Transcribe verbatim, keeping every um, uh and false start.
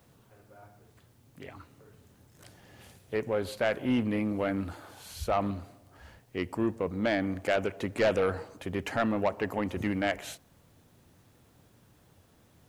Yeah. It was that evening when some, a group of men gathered together to determine what they're going to do next.